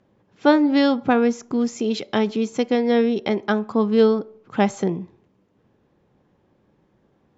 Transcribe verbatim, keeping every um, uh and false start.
Fernvale Primary School C H I J Secondary and Anchorvale Crescent